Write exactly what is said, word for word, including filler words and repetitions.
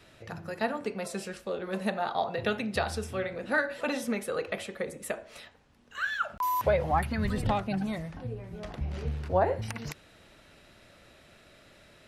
Like, I don't think my sister's flirting with him at all, and I don't think Josh is flirting with her, but it just makes it like extra crazy. So wait, why can't we just talk in here? What?